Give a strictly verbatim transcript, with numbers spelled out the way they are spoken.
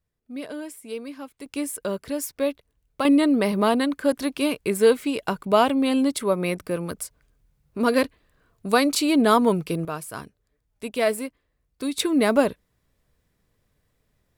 مےٚ ٲس ییٚمہ ہفتہٕ کس ٲخرس پیٹھ پننین مہمانن خٲطرٕ کینٛہہ اضٲفی اخبار میلنٕچ وۄمید کٔرمٕژ، مگر وۄنۍ چھ یہ ناممکن باسان تکیاز تہۍ چھو نیبر۔